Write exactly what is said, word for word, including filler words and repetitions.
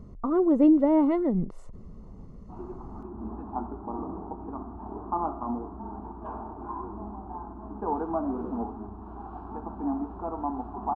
I was in their hands.